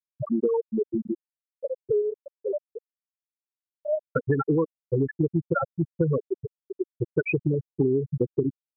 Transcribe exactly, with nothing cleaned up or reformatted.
Takže na úvod ještě si krátký přehled. To je všechno spolu, do kterých